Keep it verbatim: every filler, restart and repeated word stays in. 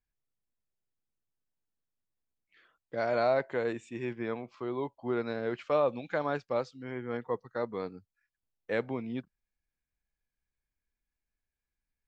Caraca, esse Réveillon foi loucura, né? Eu te falo, nunca mais passo meu Réveillon em Copacabana. É bonito.